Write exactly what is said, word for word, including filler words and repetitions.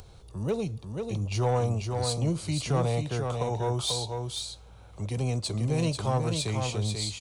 really, really enjoying, enjoying this new feature this new on Anchor, co-hosts. co-hosts. I'm getting into getting many into conversations. Many conversations.